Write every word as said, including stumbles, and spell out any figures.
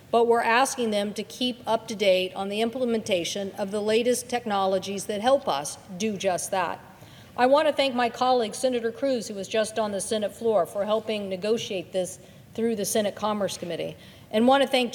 but we're asking them to keep up to date on the implementation of the latest technologies that help us do just that. I want to thank my colleague, Senator Cruz, who was just on the Senate floor, for helping negotiate this through the Senate Commerce Committee, and want to thank